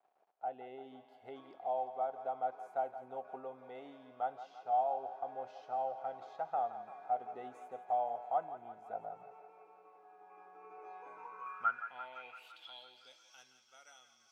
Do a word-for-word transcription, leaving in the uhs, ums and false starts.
علیک هی آوردمت صد نقل و می، من شاهم و شاهنشهم پرده سپاهان میزنم. من آفتاب انورم